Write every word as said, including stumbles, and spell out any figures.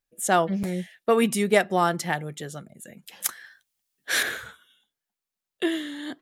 So, mm-hmm. but we do get blonde Ted, which is amazing.